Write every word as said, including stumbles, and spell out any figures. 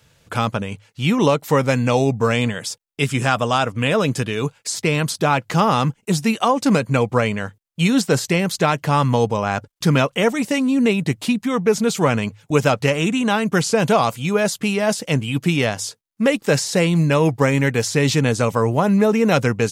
company, you look for the no-brainers. If you have a lot of mailing to do, Stamps dot com is the ultimate no-brainer. Use the Stamps dot com mobile app to mail everything you need to keep your business running with up to eighty-nine percent off U S P S and U P S. Make the same no-brainer decision as over one million other businesses.